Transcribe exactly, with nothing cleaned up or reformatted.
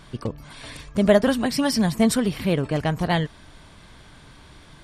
Temperaturas máximas en ascenso ligero que alcanzarán